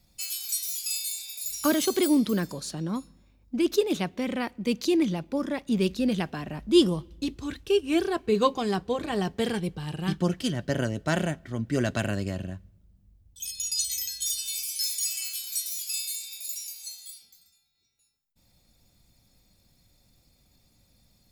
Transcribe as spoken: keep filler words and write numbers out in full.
Ahora yo pregunto una cosa, ¿no? ¿De quién es la perra, de quién es la porra y de quién es la parra? Digo. ¿Y por qué Guerra pegó con la porra a la perra de Parra? ¿Y por qué la perra de Parra rompió la parra de Guerra?